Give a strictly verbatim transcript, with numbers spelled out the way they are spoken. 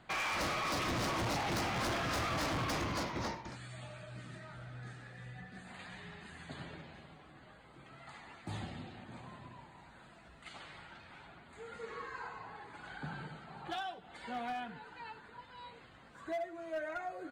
Go! Go, Em! Stay where I was!